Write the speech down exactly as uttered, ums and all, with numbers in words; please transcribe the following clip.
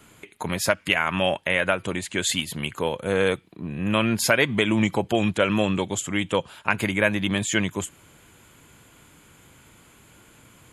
come sappiamo è ad alto rischio sismico. Eh, non sarebbe l'unico ponte al mondo costruito anche di grandi dimensioni costruito